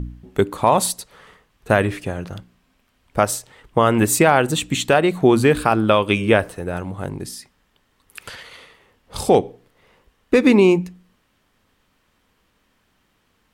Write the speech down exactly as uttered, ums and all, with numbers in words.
به کاست تعریف کردن. پس مهندسی ارزش بیشتر یک حوزه خلاقیته در مهندسی. خب ببینید